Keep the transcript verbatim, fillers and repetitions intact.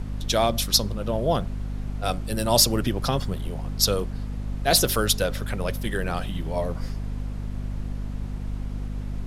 jobs for something I don't want? Um, and then also, what do people compliment you on? So that's the first step for kind of like figuring out who you are.